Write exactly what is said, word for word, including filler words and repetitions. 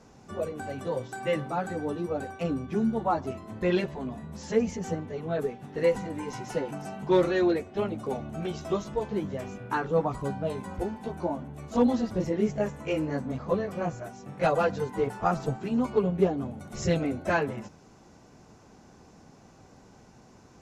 cuarenta y dos del barrio Bolívar en Jumbo Valle. Teléfono seis sesenta y nueve, trece dieciséis. Correo electrónico mis dos potrillas arroba hotmail punto com. Somos especialistas en las mejores razas, caballos de paso fino colombiano, sementales,